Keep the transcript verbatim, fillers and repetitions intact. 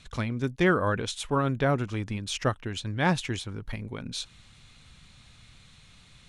claimed that their artists were undoubtedly the instructors and masters of the penguins.